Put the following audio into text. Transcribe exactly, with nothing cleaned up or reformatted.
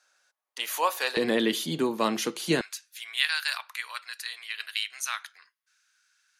Die Vorfälle in El Ejido waren schockierend, wie mehrere Abgeordnete in ihren Reden sagten.